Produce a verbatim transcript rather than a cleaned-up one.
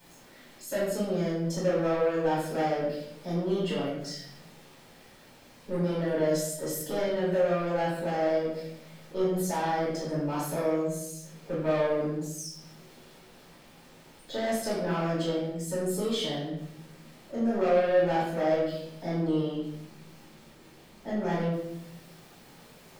Sensing in to the lower left leg and knee joint. We may notice the skin of the lower left leg, inside to the muscles, the bones. Just acknowledging sensation in the lower left leg and knee, and letting